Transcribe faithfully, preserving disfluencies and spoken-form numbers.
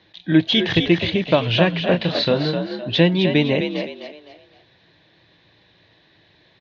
Le titre est écrit par Jack Patterson, Janny Bennett,